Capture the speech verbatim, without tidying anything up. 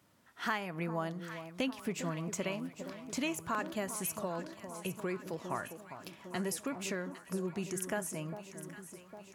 Hi, everyone. Thank you for joining today. Today's podcast is called A Grateful Heart, and the scripture we will be discussing